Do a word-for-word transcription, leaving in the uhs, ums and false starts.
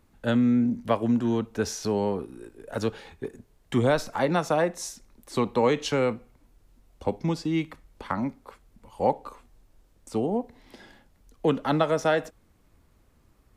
ähm, warum du das so, also du hörst einerseits so deutsche Popmusik, Punk, Rock, so, und andererseits